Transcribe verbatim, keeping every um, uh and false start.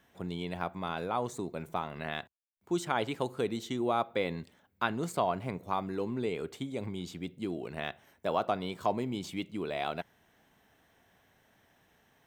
คนนี้นะครับมาเล่าสู่กันฟังนะฮะผู้ชายที่เขาเคยได้ชื่อว่าเป็นอนุสรณ์แห่งความล้มเหลวที่ยังมีชีวิตอยู่นะฮะแต่ว่าตอนนี้เขาไม่มีชีวิตอยู่แล้วนะ